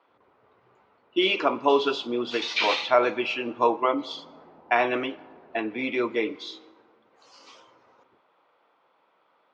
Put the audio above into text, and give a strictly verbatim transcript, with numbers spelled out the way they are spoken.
He composes music for television programs, anime, and video games.